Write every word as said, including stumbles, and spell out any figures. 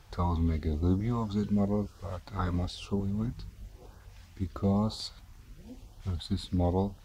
to make a review of that model, but I must show you it because with this model